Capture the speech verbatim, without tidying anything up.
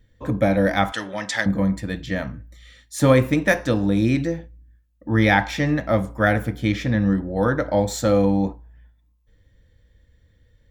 better after one time going to the gym. So I think that delayed reaction of gratification and reward also